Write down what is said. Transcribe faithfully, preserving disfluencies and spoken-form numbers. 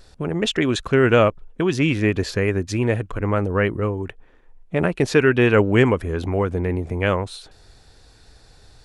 When a mystery was cleared up, it was easy to say that Zeena had put him on the right road, and I considered it a whim of his more than anything else.